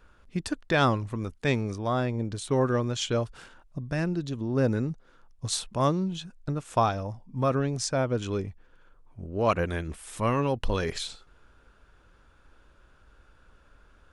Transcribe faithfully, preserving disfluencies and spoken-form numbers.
He took down from the things lying in disorder on the shelf a bandage of linen, a sponge, and a file, muttering savagely, "What an infernal place!"